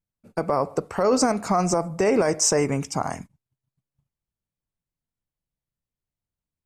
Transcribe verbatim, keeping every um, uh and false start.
about the pros and cons of daylight saving time.